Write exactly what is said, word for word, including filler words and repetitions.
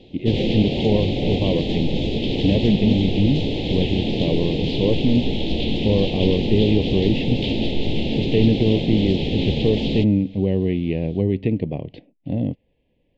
He is in the core of our thinking. In everything we do, whether it's our assortment or our daily operations, sustainability is, is the first thing where we uh, where we think about. Uh,